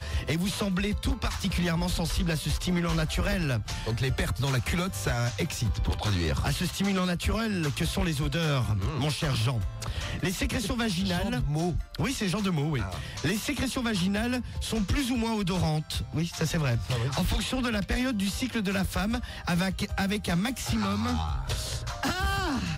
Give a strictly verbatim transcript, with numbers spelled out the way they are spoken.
Et vous semblez tout particulièrement sensible à ce stimulant naturel. Donc les pertes dans la culotte, ça excite pour traduire. À ce stimulant naturel que sont les odeurs, mmh. mon cher Jean. Les sécrétions vaginales... Genre de mots. Oui, c'est genre de mots, oui. Ah. Les sécrétions vaginales sont plus ou moins odorantes. Oui, ça c'est vrai. Ah, oui. En fonction de la période du cycle de la femme, avec, avec un maximum... Ah.